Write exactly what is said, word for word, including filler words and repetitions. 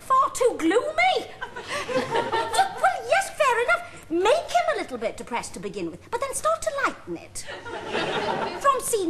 Far too gloomy. Well, yes, fair enough. Make him a little bit depressed to begin with, but then start to lighten it. From scene